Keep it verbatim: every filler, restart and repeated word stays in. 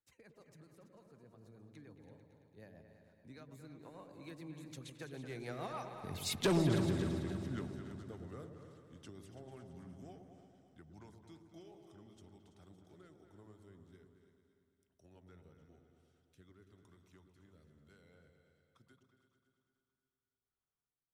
제가 저는 써먹었거든요. 방송에서 웃기려고. 예, 네가 무슨 어 이게 지금 무슨 적십자 전쟁이야? 십자 전쟁. 그러다 보면 이쪽에서 형을 물고 이제 물어서 뜯고 그러면 저도 또 다른 거 꺼내고 그러면서 이제 공감대를 가지고 개그를 했던 그런 기억들이 나는데 그때.